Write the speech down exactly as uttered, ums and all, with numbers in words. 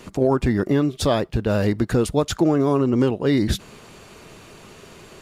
forward to your insight today, because what's going on in the Middle East